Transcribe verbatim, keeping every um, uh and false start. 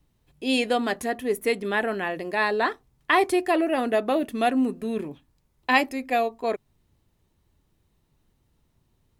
iidho matatu e stage mar Ronald Ngala, aeto ikalo roundabout mar Mudhuru, aeto ikawo kor